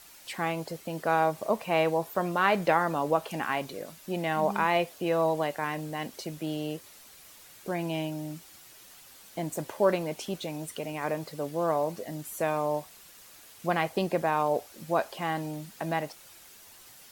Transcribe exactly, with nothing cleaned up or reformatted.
trying to think of, okay, well, for my Dharma, what can I do? You know, mm-hmm. I feel like I'm meant to be bringing and supporting the teachings, getting out into the world. And so when I think about what can a meditator